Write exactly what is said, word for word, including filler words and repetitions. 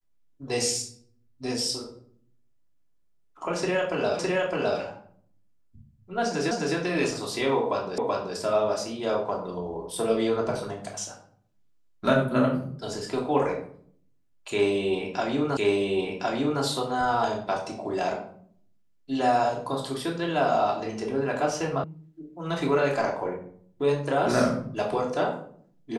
Des, des, ¿cuál sería la palabra? Sería la palabra? Una sensación, sensación de desasosiego cuando, cuando estaba vacía o cuando solo había una persona en casa. Claro, claro. Entonces, ¿qué ocurre? Que había una, que había una zona en particular. La construcción de la, del interior de la casa es más una figura de caracol. Tú entras, Claro. la puerta.